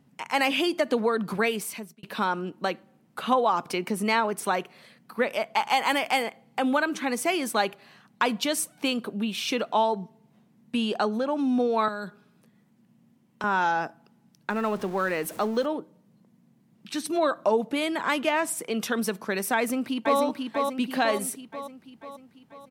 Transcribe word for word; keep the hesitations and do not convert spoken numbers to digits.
and I hate that the word grace has become like co-opted, because now it's like, and, and, and, and what I'm trying to say is like, I just think we should all be a little more, uh, I don't know what the word is, a little just more open, I guess, in terms of criticizing people, people because people, people, people, people.